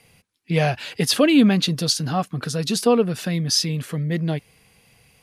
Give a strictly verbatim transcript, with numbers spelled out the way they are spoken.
Yeah, it's funny you mentioned Dustin Hoffman because I just thought of a famous scene from Midnight